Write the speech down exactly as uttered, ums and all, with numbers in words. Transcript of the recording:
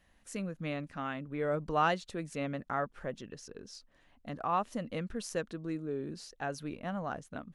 With mankind, we are obliged to examine our prejudices, and often imperceptibly lose as we analyze them.